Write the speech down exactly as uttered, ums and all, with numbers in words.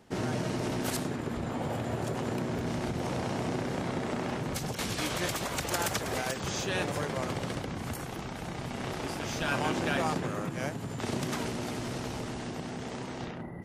Shit. Don't worry about it. This is the shotgun guys. Okay.